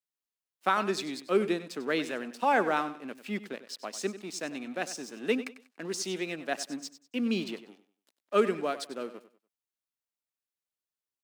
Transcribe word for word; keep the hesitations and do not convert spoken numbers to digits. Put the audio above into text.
Founders use Odin to raise their entire round in a few clicks by simply sending investors a link and receiving investments immediately. Odin works with over